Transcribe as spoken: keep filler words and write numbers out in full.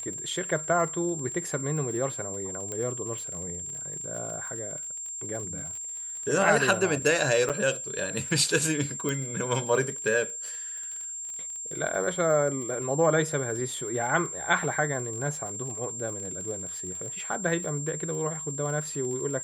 كده الشركه بتاعته بتكسب منه مليار سنويا او مليار دولار سنويا، يعني ده حاجه جامده يعني. لو اي حد متضايق هيروح ياخده يعني، مش لازم يكون مريض اكتئاب. لا يا باشا الموضوع ليس بهذه السوء يا عم. احلى حاجه ان الناس عندهم عقده من الادويه النفسيه، فمفيش حد هيبقى متضايق كده ويروح ياخد دواء نفسي ويقول لك